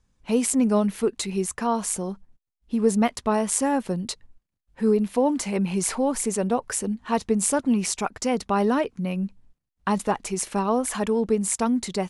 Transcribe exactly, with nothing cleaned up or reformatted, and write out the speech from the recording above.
Hastening on foot to his castle, he was met by a servant, who informed him his horses and oxen had been suddenly struck dead by lightning, and that his fowls had all been stung to death